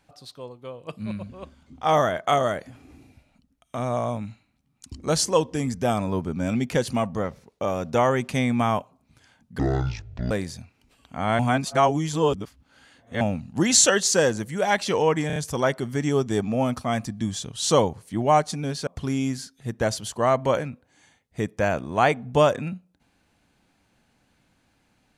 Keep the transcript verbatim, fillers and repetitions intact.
to score a goal. mm. All right, all right. Um, let's slow things down a little bit, man. Let me catch my breath. Uh, Dari came out guns blazing. All right, um, research says if you ask your audience to like a video, they're more inclined to do so. So if you're watching this, please hit that subscribe button, hit that like button.